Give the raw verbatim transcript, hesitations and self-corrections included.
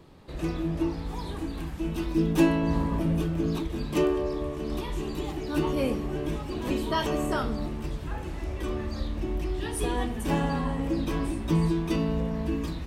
Okay, we start the song. Sometimes